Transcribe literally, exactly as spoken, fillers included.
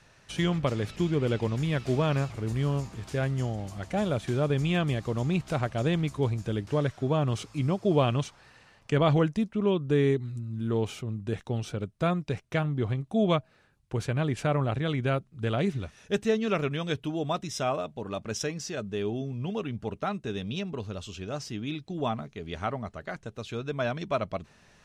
Para el estudio de la economía cubana reunió este año acá en la ciudad de Miami a economistas, académicos, intelectuales cubanos y no cubanos que bajo el título de los desconcertantes cambios en Cuba pues se analizaron la realidad de la isla. Este año la reunión estuvo matizada por la presencia de un número importante de miembros de la sociedad civil cubana que viajaron hasta acá, hasta esta ciudad de Miami para participar.